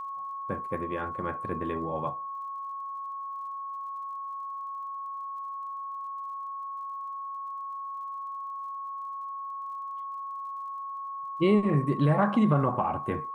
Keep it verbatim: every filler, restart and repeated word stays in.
perché devi anche mettere delle uova. E le arachidi vanno a parte.